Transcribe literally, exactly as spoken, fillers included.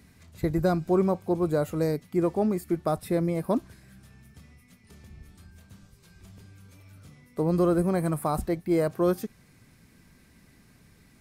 সেটিতে আমি পরিমাপ করব যে আসলে কীরকম স্পিড পাচ্ছি আমি এখন। তো বন্ধুরা দেখুন এখানে ফার্স্ট একটি অ্যাপ রয়েছে,